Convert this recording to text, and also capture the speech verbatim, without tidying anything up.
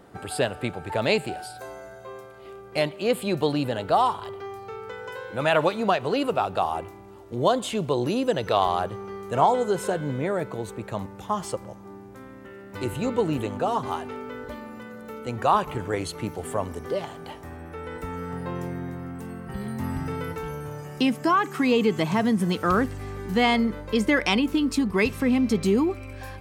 percent of people become atheists. And if you believe in a God, no matter what you might believe about God, once you believe in a God, then all of a sudden miracles become possible. If you believe in God, then God could raise people from the dead. If God created the heavens and the earth, then is there anything too great for him to do?